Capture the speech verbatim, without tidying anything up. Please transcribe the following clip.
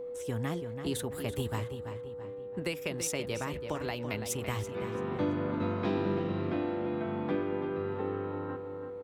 emocional y subjetiva. Déjense llevar por la inmensidad.